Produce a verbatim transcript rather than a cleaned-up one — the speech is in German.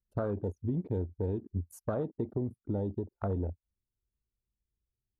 Teile das Winkelfeld in zwei deckungsgleiche Teile.